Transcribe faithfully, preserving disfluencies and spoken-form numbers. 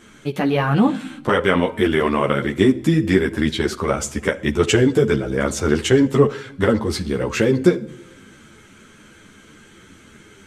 Italiano. Poi abbiamo Eleonora Righetti, direttrice scolastica e docente dell'Alleanza del Centro, gran consigliera uscente.